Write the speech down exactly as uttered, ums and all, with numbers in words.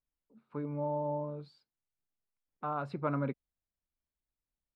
Fuimos a sí, Panamericano.